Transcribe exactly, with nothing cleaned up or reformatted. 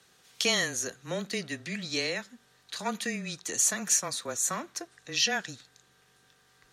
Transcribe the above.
quinze montée de Bullières, trente-huit cinq cent soixante Jarry.